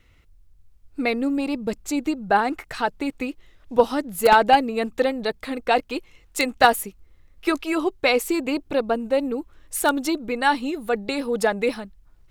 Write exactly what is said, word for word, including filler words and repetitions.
ਮੈਨੂੰ ਮੇਰੇ ਬੱਚੇ ਦੇ ਬੈਂਕ ਖਾਤੇ 'ਤੇ ਬਹੁਤ ਜ਼ਿਆਦਾ ਨਿਯੰਤਰਣ ਰੱਖਣ ਕਰਕੇ ਚਿੰਤਾ ਸੀ ਕਿਉਂਕਿ ਉਹ ਪੈਸੇ ਦੇ ਪ੍ਰਬੰਧਨ ਨੂੰ ਸਮਝੇ ਬਿਨਾਂ ਹੀ ਵੱਡੇ ਹੋ ਜਾਂਦੇ ਹਨ।